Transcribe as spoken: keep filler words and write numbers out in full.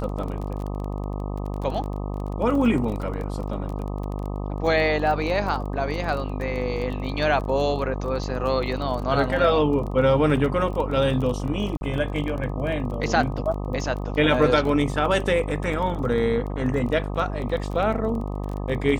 exactamente? ¿Cómo? ¿Cuál Willy Wonka había exactamente? Pues la vieja, la vieja donde el niño era pobre, todo ese rollo, no, no pero, la era, pero bueno, yo conozco la del dos mil, que es la que yo recuerdo. Exacto, dos mil cuatro, exacto. Que la protagonizaba este este hombre, el de Jack, el Jack Sparrow, el que